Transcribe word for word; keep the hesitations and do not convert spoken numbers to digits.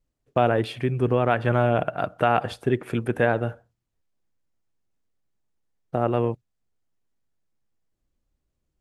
على عشرين دولار عشان أ- بتاع اشترك في البتاع ده. تعالى.